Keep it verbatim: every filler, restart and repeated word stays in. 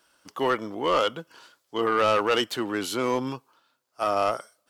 Gordon Wood. We're uh, ready to resume uh,